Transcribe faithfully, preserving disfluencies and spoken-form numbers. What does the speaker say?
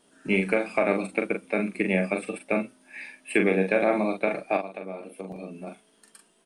Ника хара бастакыттан киниэхэ сыстан, сүбэлэтэр-амалатар аҕата баара соҥоһуннар